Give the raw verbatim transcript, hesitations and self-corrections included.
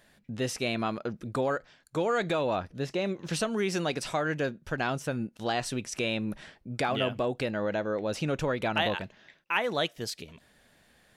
this game, um, Gor Gorogoa. This game, for some reason, like it's harder to pronounce than last week's game, Gauno yeah. Boken or whatever it was. Hinotori Gauno Boken. I, I like this game.